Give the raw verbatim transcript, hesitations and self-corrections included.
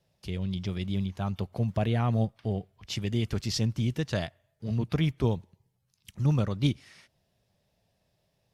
che ogni giovedì ogni tanto compariamo o ci vedete o ci sentite, c'è un nutrito numero di